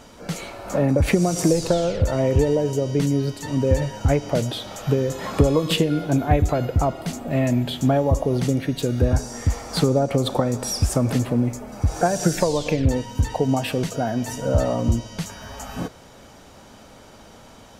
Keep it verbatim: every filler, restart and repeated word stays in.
And a few months later, I realized they were being used on the iPad. They, they were launching an iPad app, and my work was being featured there. So that was quite something for me. I prefer working with commercial clients. Um,